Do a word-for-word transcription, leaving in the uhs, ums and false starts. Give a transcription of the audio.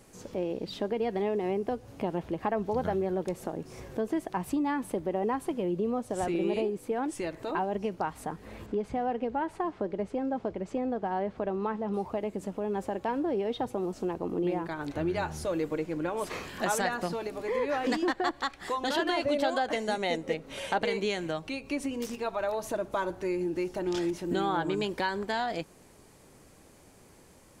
Eh, yo quería tener un evento que reflejara un poco ah. también lo que soy. Entonces así nace, pero nace que vinimos en la sí, primera edición ¿cierto? A ver qué pasa. Y ese a ver qué pasa fue creciendo, fue creciendo, cada vez fueron más las mujeres que se fueron acercando y hoy ya somos una comunidad. Me encanta. Mira, Sole, por ejemplo, vamos a hablar, Sole, porque te veo ahí con no, yo estoy escuchando no... atentamente, aprendiendo. Eh, ¿qué, ¿Qué significa para vos ser parte de esta nueva edición? No, a mí me encanta.